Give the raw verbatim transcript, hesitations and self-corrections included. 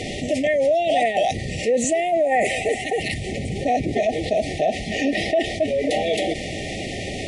The marijuana at? It's that way.